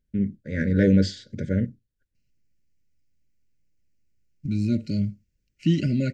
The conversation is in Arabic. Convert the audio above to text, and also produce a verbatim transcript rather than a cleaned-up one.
يعني لا يمس، انت فاهم. بالظبط اه. في هما